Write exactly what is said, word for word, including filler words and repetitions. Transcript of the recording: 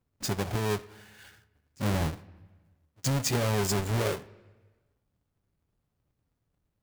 to the whole, you know, details of what